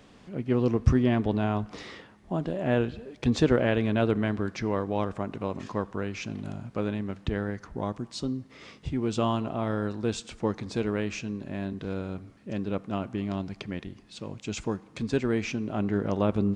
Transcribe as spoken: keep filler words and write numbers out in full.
I'll give a little preamble now. I want to add, consider adding another member to our Waterfront Development Corporation uh, by the name of Derek Robertson. He was on our list for consideration and uh, ended up not being on the committee. So just for consideration under eleven